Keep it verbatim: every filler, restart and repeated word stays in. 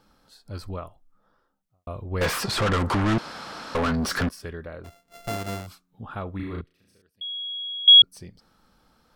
as well, uh, with sort of group ones considered as sort of how we would consider things, it seems.